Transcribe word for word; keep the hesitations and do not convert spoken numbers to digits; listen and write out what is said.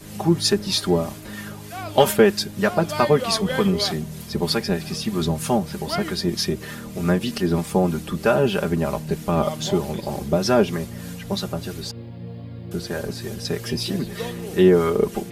coule cette histoire. En fait, il n'y a pas de paroles qui sont prononcées. C'est pour ça que c'est accessible aux enfants. C'est pour ça que c'est, c'est, on invite les enfants de tout âge à venir. Alors peut-être pas ceux en, en bas âge, mais je pense à partir de ça, c'est, c'est, c'est accessible. Et euh, pour,